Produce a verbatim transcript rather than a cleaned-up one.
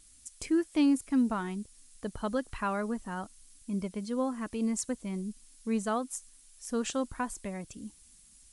Two things combined, the public power without, individual happiness within, results social prosperity.